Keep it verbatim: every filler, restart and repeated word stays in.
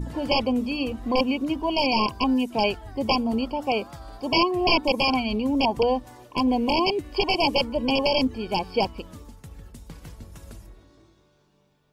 होजादों दि मोब्लिबनि गलाया आंनिफ्राय गोदान न'नि थाखाय गोबां मुवाफोर बानायनायनि उनावबो आंनो मोनसेबो दाजाबदेरनाय वारेन्टि जासियाखै।